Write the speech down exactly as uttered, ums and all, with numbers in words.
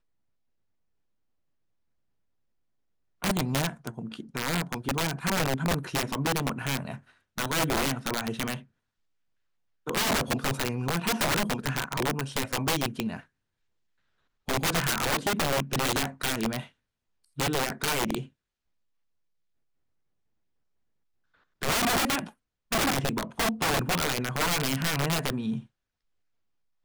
ถ้าอย่างเงี้ยแต่ผมคิดแต่ว่าผมคิดว่าถ้ามันถ้ามันเคลียร์ซอมบี้ได้หมดห้างเนี่ยเราก็อยู่ได้อย่างสบายใช่ไหมแต่ว่าผมสงสัยอย่างนึงว่าถ้าสมมติว่าผมจะหาอาวุธมาเคลียร์ซอมบี้จริงๆนะผมก็จะหาอาวุธที่เป็นเป็นระยะไกลไหมหรือระยะใกล้ดีแต่ว่ามันไม่ได้ไม่หมายถึงแบบพวกปืนพวกอะไรนะเพราะว่าในห้างไม่น่าจะมี